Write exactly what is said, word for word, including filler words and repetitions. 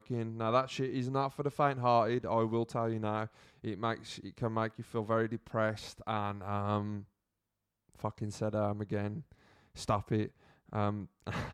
Now that shit is not for the faint-hearted. I will tell you now. It makes it can make you feel very depressed and um, fucking said um again. Stop it. Um,